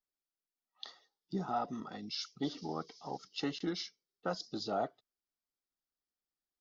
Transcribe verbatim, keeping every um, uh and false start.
Wir haben ein Sprichwort auf Tschechisch, das besagt